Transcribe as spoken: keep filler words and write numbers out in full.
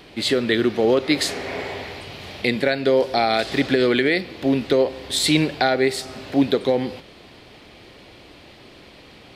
Edición de Grupo Botix, entrando a doble u doble u doble u punto sin aves punto com.